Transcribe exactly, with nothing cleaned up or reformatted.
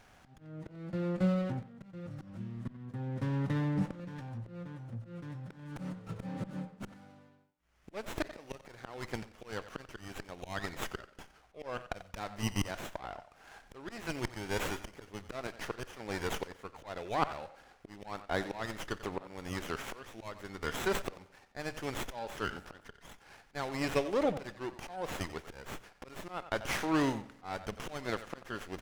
Let's take a look at how we can deploy a printer using a login script or a .vbs file. The reason we do this is because we've done it traditionally this way for quite a while. We want a login script to run when the user first logs into their system and it to install certain printers. Now we use a little bit of group policy with this, but it's not a true uh, deployment of printers with